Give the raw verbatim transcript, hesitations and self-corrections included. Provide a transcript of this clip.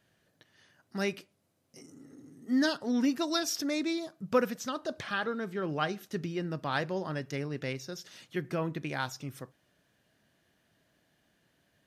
like, not legalist maybe, but if it's not the pattern of your life to be in the Bible on a daily basis, you're going to be asking for